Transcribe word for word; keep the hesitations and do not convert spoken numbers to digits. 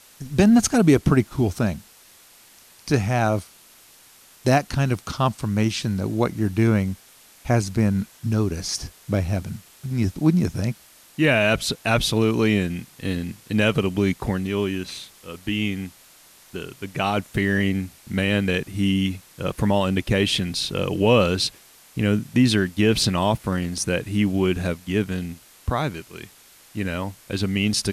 Ben, that's got to be a pretty cool thing to have that kind of confirmation that what you're doing has been noticed by heaven. Wouldn't you, wouldn't you think? Yeah, abs- absolutely. And, and inevitably Cornelius, uh, being the, the God-fearing man that he, uh, from all indications, uh, was, you know, these are gifts and offerings that he would have given privately, you know, as a means to